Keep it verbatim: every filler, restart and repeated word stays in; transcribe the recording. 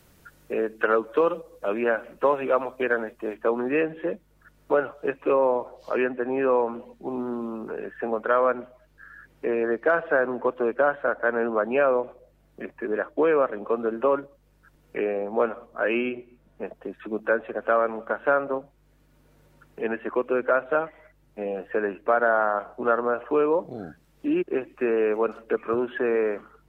eh, traductor, había dos, digamos, que eran este, estadounidenses. Bueno, esto habían tenido, un, eh, se encontraban eh, de casa, en un coto de casa, acá en el bañado este, de las cuevas, Rincón del Dol. Eh, bueno, ahí, este, circunstancias que estaban cazando, en ese coto de casa, eh, se le dispara un arma de fuego uh. y, este, bueno, le produce